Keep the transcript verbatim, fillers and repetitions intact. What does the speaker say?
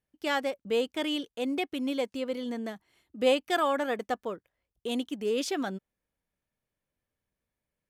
ക്കാതെ ബേക്കറിയിൽ എൻറെ പിന്നിൽ എത്തിയവരിൽ നിന്ന് ബേക്കർ ഓർഡർ എടുത്തപ്പോൾ എനിക്ക് ദേഷ്യം വന്നു.